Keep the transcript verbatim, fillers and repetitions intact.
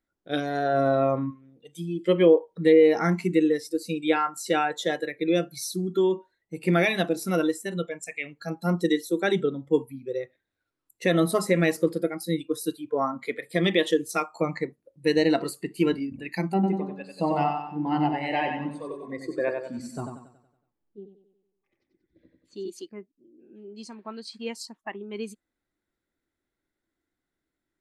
ehm, di proprio de anche delle situazioni di ansia, eccetera, che lui ha vissuto e che magari una persona dall'esterno pensa che un cantante del suo calibro non può vivere. Cioè, non so se hai mai ascoltato canzoni di questo tipo anche, perché a me piace un sacco anche vedere la prospettiva di del cantante come persona umana vera e non solo come super artista. Sì. Sì, sì, che, mhmm, diciamo quando ci riesce a fare immedesi